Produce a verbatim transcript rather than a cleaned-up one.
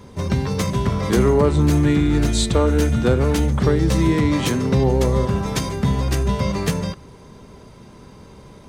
It wasn't me that started that old crazy Asian war.